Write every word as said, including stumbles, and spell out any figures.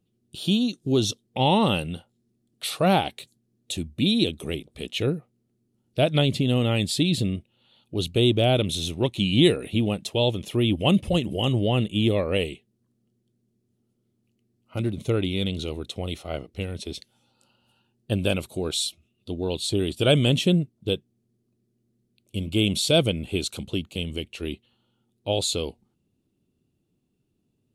he was on track to be a great pitcher. That nineteen oh nine season was Babe Adams' rookie year. He went twelve and three, one point one one E R A. one hundred thirty innings over twenty-five appearances. And then, of course, the World Series. Did I mention that in Game seven, his complete game victory also